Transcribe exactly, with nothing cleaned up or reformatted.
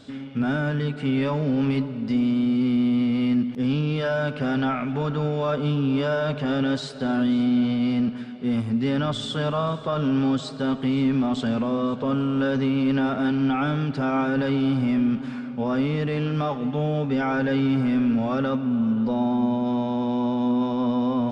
مالك يوم الدين إياك نعبد وإياك نستعين اهدنا الصراط المستقيم صراط الذين أنعمت عليهم غير المغضوب عليهم ولا الضالين